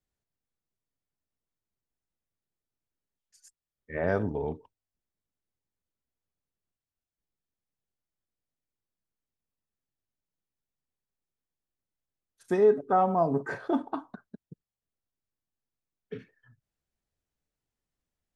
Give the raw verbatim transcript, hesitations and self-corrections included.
É louco. Você tá maluco?